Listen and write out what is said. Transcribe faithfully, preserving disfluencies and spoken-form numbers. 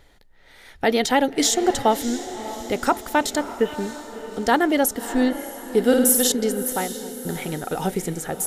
Weil die Entscheidung ist schon getroffen, der Kopf quatscht das Wissen und dann haben wir das Gefühl, wir würden zwischen diesen zwei hängen. Häufig sind es halt